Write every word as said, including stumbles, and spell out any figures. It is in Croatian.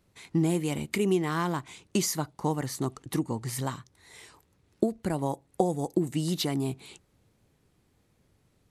nevjere, kriminala i svakovrsnog drugog zla. Upravo ovo uviđanje